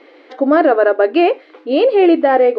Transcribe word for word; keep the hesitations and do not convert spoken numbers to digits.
ಕುಮಾರ್ ಅವರ ಬಗ್ಗೆ ಏನ್ ಹೇಳಿದ್ದಾರೆ